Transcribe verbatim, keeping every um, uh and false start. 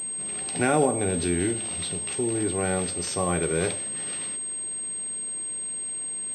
Now what I'm going to do is pull these around to the side a bit.